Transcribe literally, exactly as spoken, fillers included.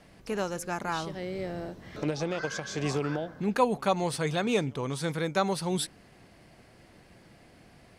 Quedó desgarrado. Nunca buscamos aislamiento, nos enfrentamos a un